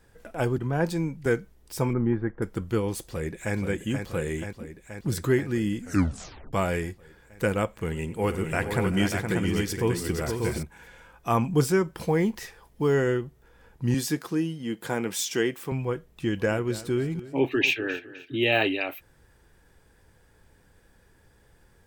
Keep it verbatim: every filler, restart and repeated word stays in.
I would imagine that some of the music that the Bills played and played, that you and played, and played and was greatly and by that upbringing or the, that kind of music that you were exposed to back then. Um, was there a point where musically you kind of strayed from what your dad was doing? Oh, for sure. Yeah, yeah.